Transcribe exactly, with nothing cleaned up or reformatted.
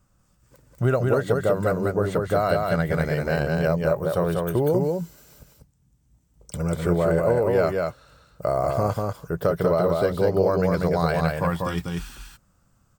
We don't, we don't worship, worship government, government, we worship, worship God. God. Can I get an amen? amen? Yeah, yeah, that was that always, always cool. cool. I'm not I'm sure why. Sure why. Oh, yeah. yeah. Uh, uh-huh. They're talking about, about, I was saying global warming is a lie. And of course, they, they